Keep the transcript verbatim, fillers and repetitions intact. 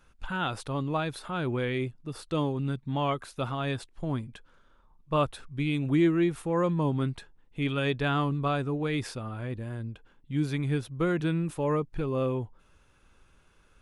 passed on life's highway the stone that marks the highest point, but, being weary for a moment, he lay down by the wayside, and, using his burden for a pillow,